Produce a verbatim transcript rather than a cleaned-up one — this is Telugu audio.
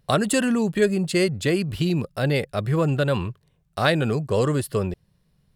అనుచరులు ఉపయోగించే జై భీమ్ అనే అభివందనం ఆయనను గౌరవిస్తోంది.